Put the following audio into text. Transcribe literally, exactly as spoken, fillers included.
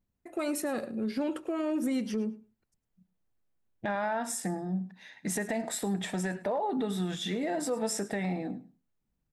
Sequência junto com um vídeo. Ah, sim. E você tem costume de fazer todos os dias ou você tem.